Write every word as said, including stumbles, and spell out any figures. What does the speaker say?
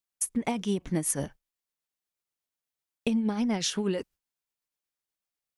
Ergebnisse. In meiner Schule